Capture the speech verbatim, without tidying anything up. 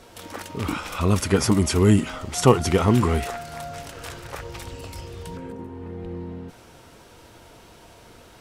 I'll have to get something to eat. I'm starting to get hungry.